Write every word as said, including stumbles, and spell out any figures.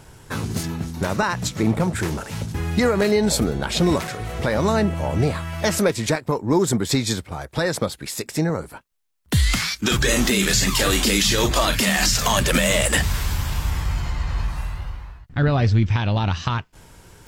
Now that's dream come true money. Euro Millions from the National Lottery. Play online or on the app. Estimated jackpot rules and procedures apply. Players must be sixteen or over. The Ben Davis and Kelly K Show podcast on demand. I realize we've had a lot of hot